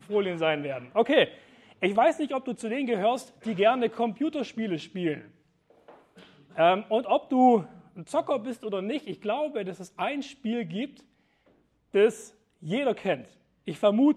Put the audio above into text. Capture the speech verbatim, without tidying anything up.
Folien sein werden. Okay, ich weiß nicht, ob du zu denen gehörst, die gerne Computerspiele spielen. Ähm, und ob du ein Zocker bist oder nicht, ich glaube, dass es ein Spiel gibt, das jeder kennt. Ich vermute,